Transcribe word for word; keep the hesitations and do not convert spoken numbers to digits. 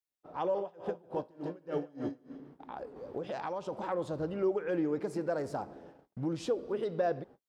calool wax ka bukootay lama daaweeyo wixii caloosha ku xanuunsatay hadii loogu celiyo way ka sii daraysaa bulsho wixii baabi